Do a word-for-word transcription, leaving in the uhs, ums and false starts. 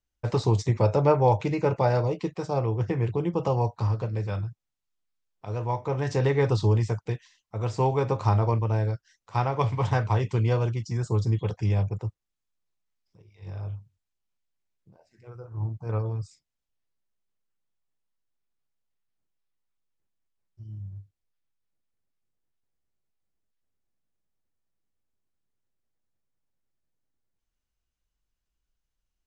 मैं तो सोच नहीं पाता, मैं वॉक ही नहीं कर पाया भाई, कितने साल हो गए मेरे को नहीं पता वॉक कहाँ करने जाना है। अगर वॉक करने चले गए तो सो नहीं सकते, अगर सो गए तो खाना कौन बनाएगा, खाना कौन बनाए भाई, दुनिया भर की चीजें सोचनी पड़ती है यहाँ पे तो। सही है यार, बस इधर उधर घूमते रहो बस। हम्म।